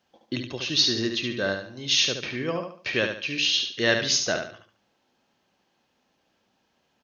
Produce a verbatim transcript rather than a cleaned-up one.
Il poursuit ses études à Nishapur, puis à Thuss et à Bhistan.